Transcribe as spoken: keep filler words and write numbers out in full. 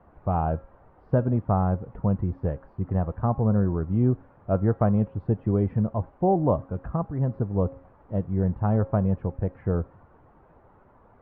five, seven five two six. You can have a complimentary review of your financial situation, a full look, a comprehensive look at your entire financial picture